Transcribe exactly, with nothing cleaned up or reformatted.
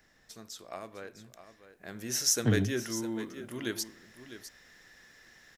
Ausland zu arbeiten. Ähm, wie ist es denn bei dir? Du, du lebst